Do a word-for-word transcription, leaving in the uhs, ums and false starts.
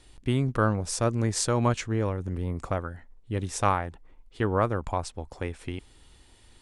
Being burned was suddenly so much realer than being clever. Yet he sighed. Here were other possible clay feet.